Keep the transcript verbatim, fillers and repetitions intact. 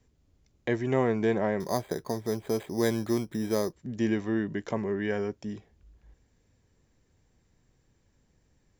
every now and then I am asked at conferences when drone pizza delivery will become A reality